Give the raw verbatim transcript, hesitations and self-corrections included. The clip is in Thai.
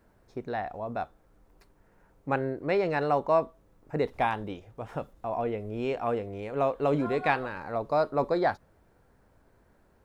คิดแหละว่าแบบมันไม่อย่างนั้นเราก็เผด็จการดิว่าแบบเอาเอาอย่างนี้เอาอย่างนี้เราเราอยู่ด้วยกันอ่ะเราก็เราก็อยาก